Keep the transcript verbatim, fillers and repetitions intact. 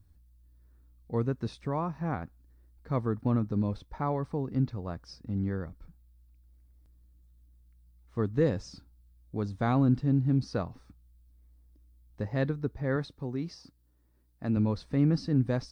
or that the straw hat covered one of the most powerful intellects in Europe. For this was Valentin himself, the head of the Paris police and the most famous investigator